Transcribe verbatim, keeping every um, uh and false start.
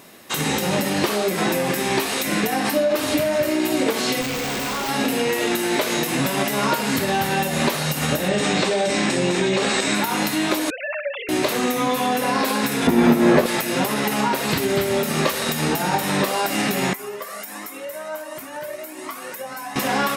That's okay, shake my hand, I'm not sad, and just maybe I'll do all I do, I'm not sure, I'm not sure.